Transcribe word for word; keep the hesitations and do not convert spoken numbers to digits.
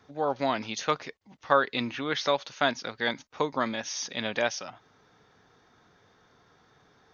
World War One, he took part in Jewish self-defense against pogromists in Odessa.